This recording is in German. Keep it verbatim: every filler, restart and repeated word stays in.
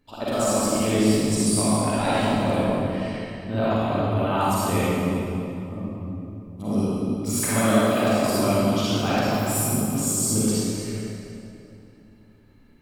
etwas, was wir in diesem Song erreichen wollen, ne, auch darüber nachzudenken. Also das kann man ja vielleicht auch so einen Schritt weiter fassen, was es mit